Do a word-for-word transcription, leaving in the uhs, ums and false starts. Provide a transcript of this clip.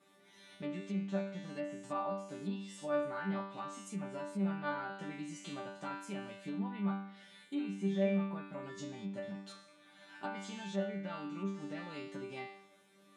Međutim, čak četrdeset dva posto njih svoje znanje o klasicima zasniva na televizijskim adaptacijama i filmovima ili sižejima koje pronađe na internetu. A većina želi da u društvu deluje inteligentno.